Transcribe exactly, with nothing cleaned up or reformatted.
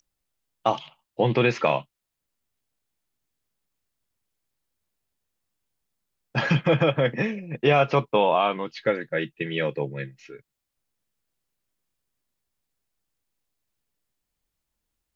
あ、本当ですか？いや、ちょっと、あの、近々行ってみようと思います。